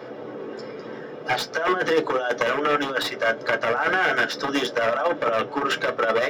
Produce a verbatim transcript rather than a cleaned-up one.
Està matriculat en una universitat catalana en estudis de grau per al curs que prevegi